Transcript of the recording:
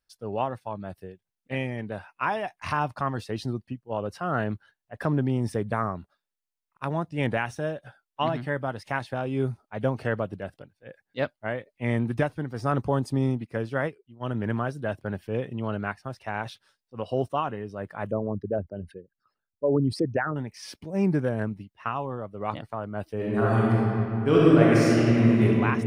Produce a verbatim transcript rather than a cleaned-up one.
It's the waterfall method. And I have conversations with people all the time that come to me and say, Dom, I want the end asset. All mm-hmm. I care about is cash value. I don't care about the death benefit. Yep. Right. And the death benefit is not important to me because, right, you want to minimize the death benefit and you want to maximize cash. So the whole thought is like, I don't want the death benefit. But when you sit down and explain to them the power of the Rockefeller yep. method, um, building legacy, and a lasting